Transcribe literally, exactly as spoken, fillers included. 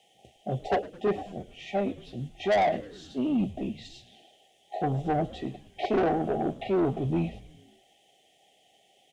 and take different shapes of giant sea beasts, converted, killed, and were killed beneath